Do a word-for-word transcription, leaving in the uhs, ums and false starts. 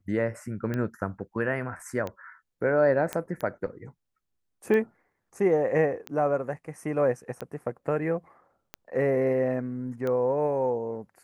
diez cinco minutos, tampoco era demasiado, pero era satisfactorio. Sí, sí, eh, eh, la verdad es que sí lo es, es satisfactorio. Em, yo